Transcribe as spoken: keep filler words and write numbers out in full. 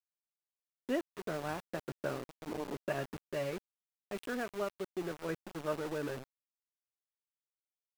This is our last episode, I'm a little sad to say. I sure have loved listening to voices of other women.